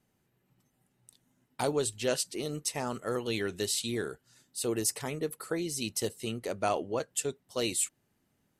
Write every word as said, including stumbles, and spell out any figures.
I was just in town earlier this year, so it is kind of crazy to think about what took place.